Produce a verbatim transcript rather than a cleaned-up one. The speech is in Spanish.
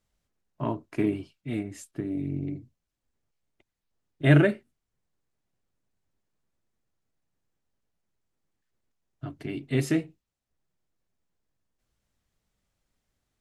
Ok, este... R. Ok, S.